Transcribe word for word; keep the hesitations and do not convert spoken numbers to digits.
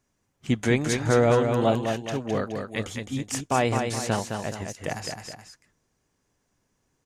He brings her own lunch to work, and he eats by himself at his desk.